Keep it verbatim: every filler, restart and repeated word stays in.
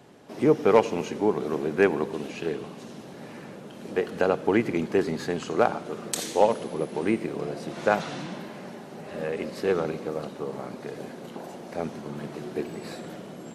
Io però sono sicuro che lo vedevo, lo conoscevo. Beh, dalla politica intesa in senso lato, il rapporto con la politica, con la città, eh, il C E V ha ricavato anche tanti momenti bellissimi.